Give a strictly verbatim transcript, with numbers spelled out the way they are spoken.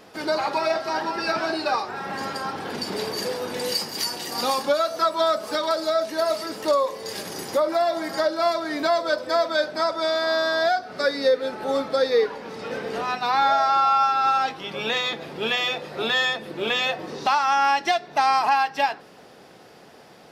العباية قاموا بيمننا نابت نابت سوى الاشياء في السوق كلاوي كلاوي نابت نابت نابت طيب الفول طيب ناجي لي لي لي لي تاجت تاجت